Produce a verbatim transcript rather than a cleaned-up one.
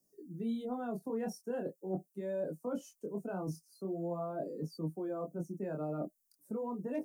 Vi har med oss två gäster och eh, först och främst så, så får jag presentera från direkt